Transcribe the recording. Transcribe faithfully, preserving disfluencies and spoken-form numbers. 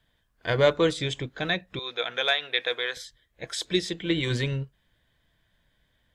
A W A P is used to connect to the underlying database explicitly using